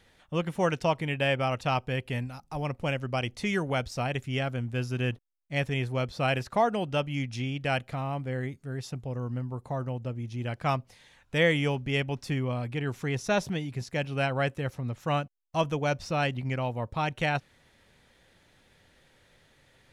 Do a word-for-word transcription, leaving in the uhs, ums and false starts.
I'm looking forward to talking today about a topic, and I want to point everybody to your website. If you haven't visited Anthony's website, it's cardinal w g dot com. Very, very simple to remember, cardinal w g dot com. There you'll be able to uh, get your free assessment. You can schedule that right there from the front of the website. You can get all of our podcasts.